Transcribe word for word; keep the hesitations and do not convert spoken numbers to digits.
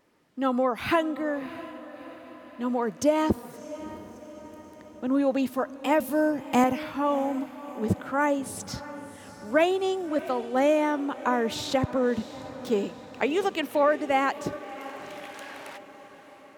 no more hunger, no more death, when we will be forever at home with Christ, reigning with the Lamb, our shepherd king. Are you looking forward to that?